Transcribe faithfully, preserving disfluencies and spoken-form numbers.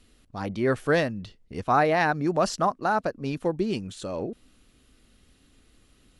My dear friend, if I am, you must not laugh at me for being so.